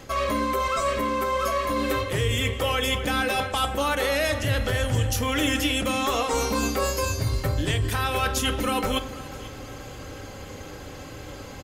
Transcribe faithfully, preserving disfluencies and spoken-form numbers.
एई कली काल पापरे जेबे उछुली जीव लेखा अछि प्रभु